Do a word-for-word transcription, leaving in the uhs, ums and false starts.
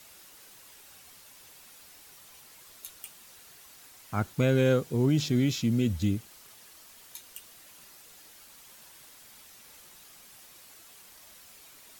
Àpẹẹrẹ oríṣiríṣi méje.